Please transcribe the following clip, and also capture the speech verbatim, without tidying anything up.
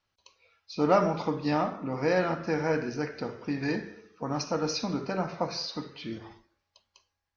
Cela montre bien le réel intérêt des acteurs privés pour l'installation de telles infrastructures.